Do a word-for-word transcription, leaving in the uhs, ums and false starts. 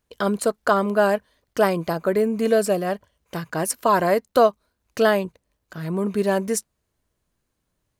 आमचो कामगार क्लायंटाकडेन दिलो जाल्यार ताकाच फारायत तो क्लायंट काय म्हूण भिरांत दिस